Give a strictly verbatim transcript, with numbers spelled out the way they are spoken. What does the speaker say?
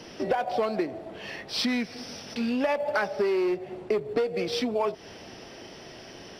that Sunday. She slept as a, a baby. She was